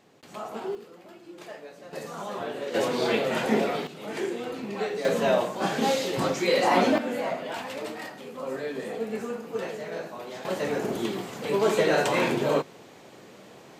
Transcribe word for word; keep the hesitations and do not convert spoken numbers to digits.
Yourself. Oh, three oh, really? What's Samuel's key? What's Samuel's key?